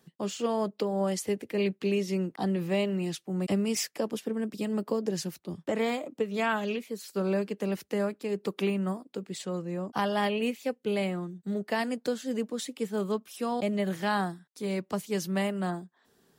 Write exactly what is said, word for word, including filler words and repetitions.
όσο το aesthetically pleasing ανεβαίνει, ας πούμε, εμείς κάπως πρέπει να πηγαίνουμε κόντρα σε αυτό. Ρε, παιδιά, αλήθεια σας το λέω και τελευταίο και το κλείνω το επεισόδιο. Αλλά αλήθεια πλέον μου κάνει τόσο εντύπωση και θα δω πιο ενεργά και παθιασμένα